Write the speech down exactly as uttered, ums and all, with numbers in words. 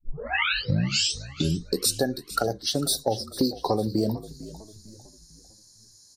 The extant collections of pre-Columbian